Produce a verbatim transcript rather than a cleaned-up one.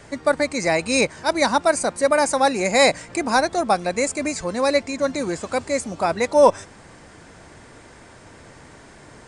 पर फेंकी जाएगी। अब यहाँ पर सबसे बड़ा सवाल ये है कि भारत और बांग्लादेश के बीच होने वाले टी ट्वेंटी विश्व कप के इस मुकाबले को